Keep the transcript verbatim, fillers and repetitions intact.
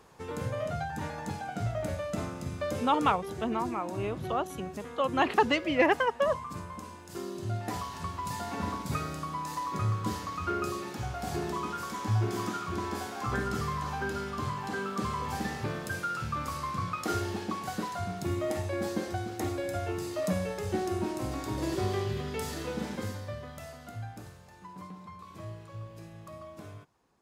Normal, super normal. Eu sou assim, o tempo todo na academia.